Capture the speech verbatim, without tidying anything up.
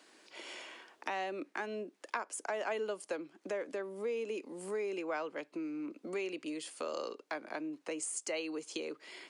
Um, and apps, I, I love them. They're they're really, really well written, really beautiful, and, and they stay with you.